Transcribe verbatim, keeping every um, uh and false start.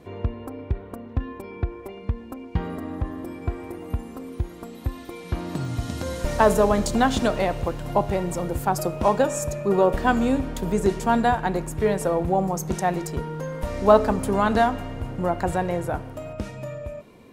As our international airport opens on the first of August, we welcome you to visit Rwanda and experience our warm hospitality. Welcome to Rwanda, Murakaza neza.